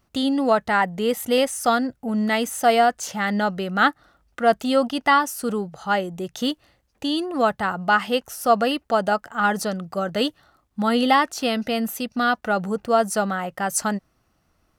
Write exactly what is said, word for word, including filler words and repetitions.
तिनवटा देशले सन् उन्नाइस सय छयानब्बेमा प्रतियोगिता सुरु भएदेखि तिनवटाबाहेक सबै पदक आर्जन गर्दै महिला च्याम्पियनसिपमा प्रभुत्व जमाएका छन्।